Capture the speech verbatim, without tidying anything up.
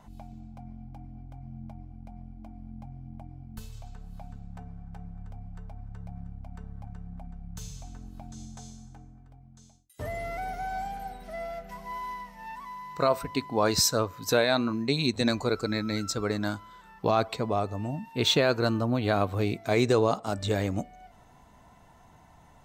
Prophetic voice of Zion నుండి ఈ దినం కొరకు నిర్ణయించబడిన వాక్య భాగము యెషయా గ్రంథము యాభై ఐదవ అధ్యాయము.